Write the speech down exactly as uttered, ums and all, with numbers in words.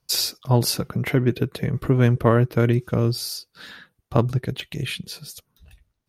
This also contributed to improving Puerto Rico's public education system.